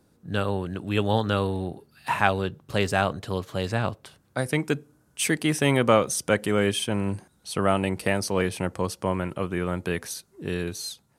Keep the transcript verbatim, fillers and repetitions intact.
know. We won't know how it plays out until it plays out. I think the tricky thing about speculation surrounding cancellation or postponement of the Olympics is